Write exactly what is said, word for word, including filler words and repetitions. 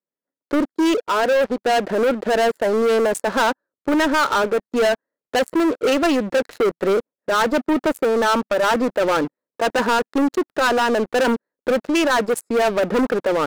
तुर्की आरोहित धनुर्धर सैन्येन सह पुनः आगत्य तस्मिन् एव युद्धक्षेत्रे राजपूतसेनां पराजितवान्। ततः किञ्चित् कालानन्तरं पृथ्वीराजस्य वधं कृतवान्।